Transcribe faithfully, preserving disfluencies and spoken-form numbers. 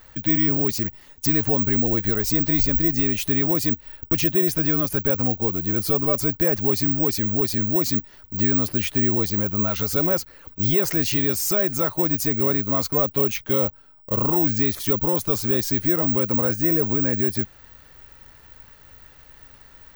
четыре восемь. Телефон прямого эфира семь три семь три девять четыре восемь по четыреста девяносто пятому коду. девятьсот двадцать пять восемьдесят восемь восемьдесят восемь девяносто четыре восемь. Это наш СМС. Если через сайт заходите, говорит москва точка ру, здесь все просто. Связь с эфиром. В этом разделе вы найдете...